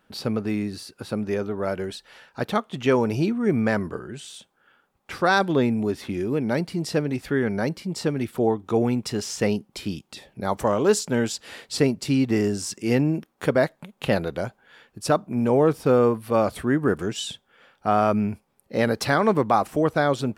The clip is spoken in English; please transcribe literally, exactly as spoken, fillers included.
some of these, some of the other writers. I talked to Joe, and he remembers traveling with you in nineteen seventy-three or nineteen seventy-four, going to Saint Tite. Now, for our listeners, Saint Tite is in Quebec, Canada. It's up north of uh, Three Rivers, um, and a town of about four thousand